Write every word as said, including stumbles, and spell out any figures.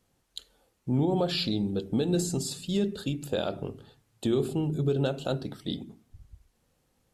Nur Maschinen mit mindestens vier Triebwerken dürfen über den Atlantik fliegen.